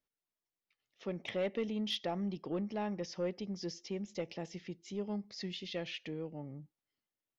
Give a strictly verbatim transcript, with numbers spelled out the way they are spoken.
Von Kraepelin stammen die Grundlagen des heutigen Systems der Klassifizierung psychischer Störungen.